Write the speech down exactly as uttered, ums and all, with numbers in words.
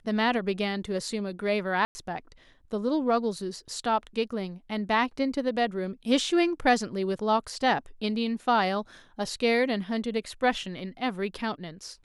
The matter began to assume a graver aspect. The little Ruggleses stopped giggling and backed into the bedroom, issuing presently with lockstep, Indian file, a scared and hunted expression in every countenance.